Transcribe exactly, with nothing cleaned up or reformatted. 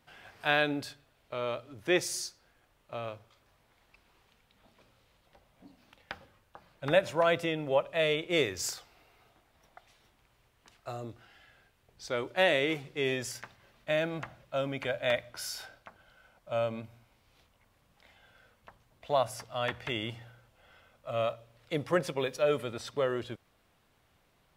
And uh, this, uh, and let's write in what A is. Um, so A is m omega x um, plus I P. Uh, in principle, it's over the square root of